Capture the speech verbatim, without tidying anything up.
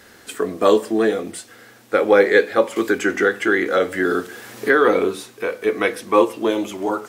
from both limbs. That way it helps with the trajectory of your arrows. It makes both limbs work